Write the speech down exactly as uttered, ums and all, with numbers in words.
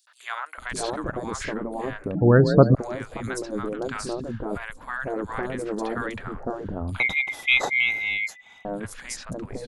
I discovered a washroom, and where's the immense amount of dust I had acquired on the ride into Tarrytown. Until the face me haze. The face of the